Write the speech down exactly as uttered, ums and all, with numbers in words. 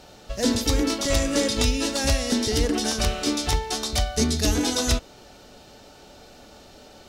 el fuente de vida eterna.